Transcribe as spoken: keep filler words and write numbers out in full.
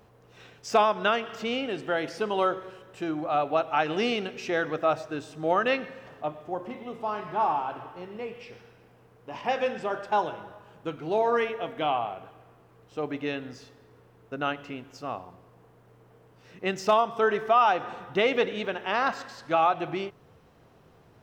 Psalm nineteen is very similar to uh, what Eileen shared with us this morning uh, for people who find God in nature. The heavens are telling the glory of God. So begins the nineteenth Psalm. In Psalm thirty-five, David even asks God to be